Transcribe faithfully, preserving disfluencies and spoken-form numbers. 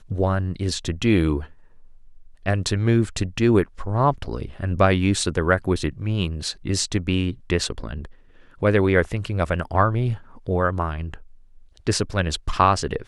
one is to do, and to move to do it promptly and by use of the requisite means is to be disciplined, whether we are thinking of an army or a mind. Discipline is positive.